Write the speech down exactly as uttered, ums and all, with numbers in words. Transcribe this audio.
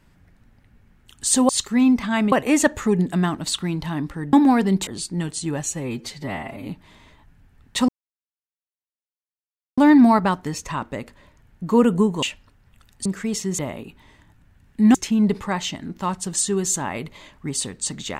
So screen time, what is a prudent amount of screen time per day? No more than two, notes U S A Today. To learn more about this topic, go to Google. Increases a no teen depression, thoughts of suicide, research suggests.